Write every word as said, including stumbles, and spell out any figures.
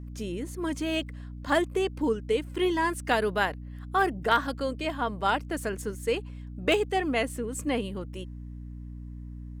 چیز مجھے ایک پھلتے پھولتے فری لانس کاروبار اور گاہکوں کے ہموار تسلسل سے بہتر محسوس نہیں ہوتی۔